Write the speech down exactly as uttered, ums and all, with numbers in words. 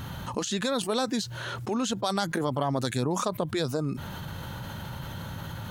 Ο συγκεκριμένος πελάτης πουλούσε πανάκριβα πράγματα και ρούχα, τα οποία δεν